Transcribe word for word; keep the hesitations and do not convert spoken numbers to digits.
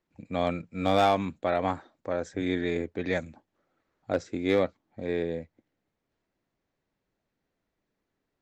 no, no daban para más, para seguir eh, peleando. Así que bueno, eh,